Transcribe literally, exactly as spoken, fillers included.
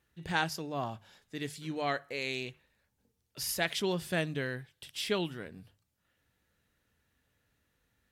pass a law that if you are a sexual offender to children,